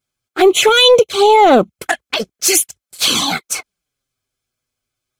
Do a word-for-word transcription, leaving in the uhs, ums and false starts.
I'm trying to care, but I just can't.